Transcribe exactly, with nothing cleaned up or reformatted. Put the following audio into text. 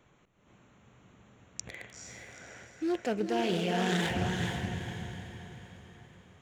Ну тогда я